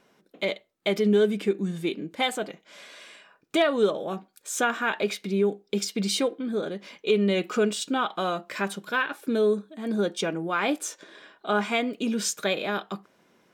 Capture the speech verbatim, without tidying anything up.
er, er det noget, vi kan udvinde? Passer det? Derudover så har ekspedition, ekspeditionen hedder det, en øh, kunstner og kartograf med. Han hedder John White, og han illustrerer og